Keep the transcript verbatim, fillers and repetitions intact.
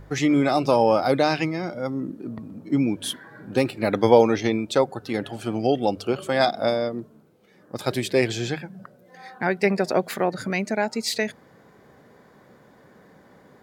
We zien nu een aantal uitdagingen. Um, u moet, denk ik, naar de bewoners in het Celkwartier en het Hofje van Wolderland terug. Van ja, um, wat gaat u tegen ze zeggen? Nou, ik denk dat ook vooral de gemeenteraad iets tegen